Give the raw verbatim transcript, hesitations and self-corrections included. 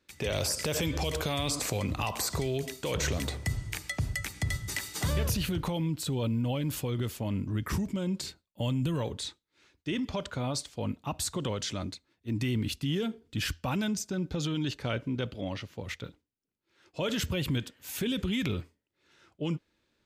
Der Staffing-Podcast von Absco Deutschland. Herzlich willkommen zur neuen Folge von Recruitment on the Road, dem Podcast von Absco Deutschland, in dem ich dir die spannendsten Persönlichkeiten der Branche vorstelle. Heute spreche ich mit Philipp Riedl und